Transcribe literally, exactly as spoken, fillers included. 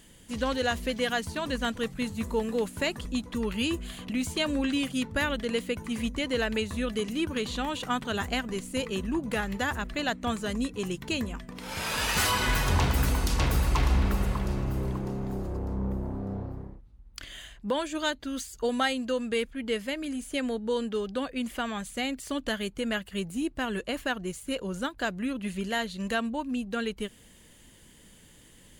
Le président de la Fédération des entreprises du Congo, F E C, Ituri, Lucien Mouliri, parle de l'effectivité de la mesure de libre-échange entre la R D C et l'Ouganda après la Tanzanie et le Kenya. Bonjour à tous. Au Maïndombe, plus de vingt miliciens Mobondo, dont une femme enceinte, sont arrêtés mercredi par le F R D C aux encablures du village Ngambomi dans les territoires.